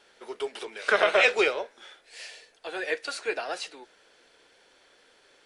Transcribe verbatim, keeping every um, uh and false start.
이거 너무 무섭네요. 빼고요. 아 저는 애프터스쿨의 나나씨도